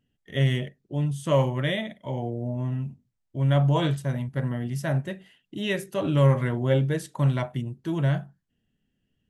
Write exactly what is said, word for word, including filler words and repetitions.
eh, un sobre o un- una bolsa de impermeabilizante y esto lo revuelves con la pintura